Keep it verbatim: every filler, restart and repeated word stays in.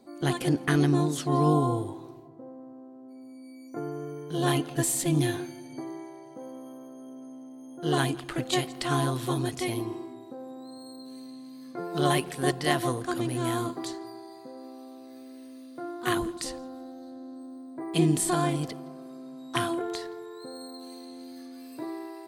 like an animal's roar, like the singer, like projectile vomiting, like the devil coming out, out, inside,